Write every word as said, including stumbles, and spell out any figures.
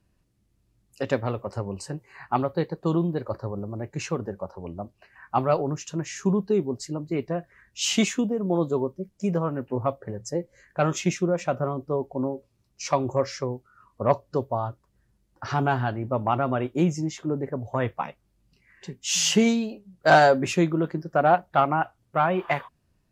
এটা ভালো কথা বলছেন। আমরা তো এটা তরুণদের কথা বললাম, মানে কিশোরদের কথা বললাম। আমরা অনুষ্ঠানের শুরুতেই বলছিলাম যে এটা শিশুদের মনোজগতে কি ধরনের প্রভাব ফেলেছে, কারণ শিশুরা সাধারণত কোনো সংঘর্ষ, রক্তপাত, হানাহানি বা মারামারি এই জিনিসগুলো দেখে ভয় পায়। সেই বিষয়গুলো কিন্তু তারা টানা প্রায় এক